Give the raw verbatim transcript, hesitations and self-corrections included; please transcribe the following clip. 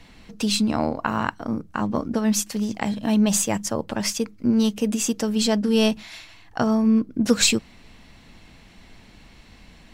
týždňov a, alebo dovolím si tvrdiť aj, aj mesiacov. Proste niekedy si to vyžaduje um, dlhšiu